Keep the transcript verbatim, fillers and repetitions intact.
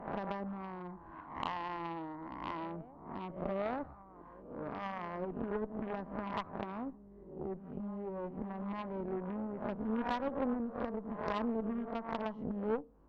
Sabana en Grèce, et puis l'autre qui l'a fait en Parfum. Et puis euh, finalement les, les loups, ça finit pareil comme une histoire de petite femme, les loups passent par la cheminée.